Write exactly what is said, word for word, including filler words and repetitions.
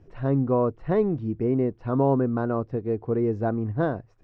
تنگاتنگی بین تمام مناطق کره زمین هست